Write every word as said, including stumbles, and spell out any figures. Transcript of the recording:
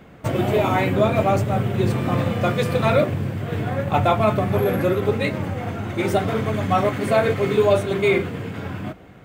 ఆయన ద్వారా రాష్ట్రాన్ని చేసుకున్నామని తప్పిస్తున్నారు. ఆ తపన తొందరలో జరుగుతుంది. ఈ సందర్భంగా మరొకసారి పొదిలి వాసులకి